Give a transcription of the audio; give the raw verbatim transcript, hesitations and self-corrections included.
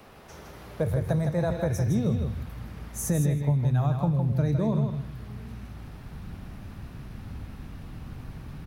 perfectamente era perseguido, se le condenaba como un traidor.